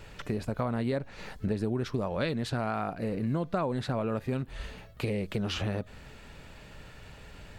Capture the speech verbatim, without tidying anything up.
que destacaban ayer desde Gure Esku dago, ¿eh? en esa eh, nota o en esa valoración que, que nos... Eh,